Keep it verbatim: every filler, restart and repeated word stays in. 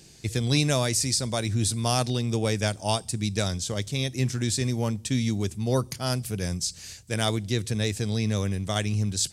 If in Lino I see somebody who's modeling the way that ought to be done. So I can't introduce anyone to you with more confidence than I would give to Nathan Lino in inviting him to speak